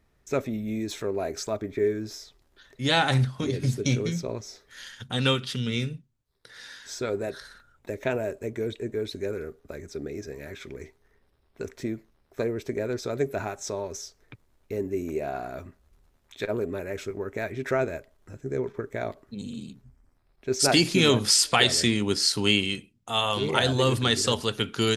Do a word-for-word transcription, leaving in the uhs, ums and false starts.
Stuff you use for like sloppy joes. Yeah, I know what Yeah, just the you chili mean. sauce. I know what you mean. So that that kind of that goes it goes together like it's amazing actually. The two flavors together. So I think the hot sauce and the uh, jelly might actually work out. You should try that. I think they would work out. Mm. Just not too Speaking of much jelly. spicy with sweet, um, I Yeah, I think love it's gonna be myself good. like a good